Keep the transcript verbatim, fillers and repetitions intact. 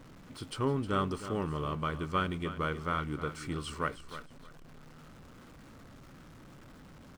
to tone down the formula by dividing it by a value that feels right.